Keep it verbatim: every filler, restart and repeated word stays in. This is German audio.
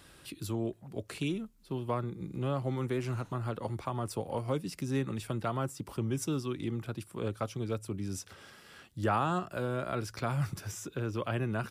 so okay. So waren, ne, Home Invasion hat man halt auch ein paar Mal so häufig gesehen und ich fand damals die Prämisse so eben, hatte ich äh, gerade schon gesagt, so dieses Ja, äh, alles klar, dass äh, so eine Nacht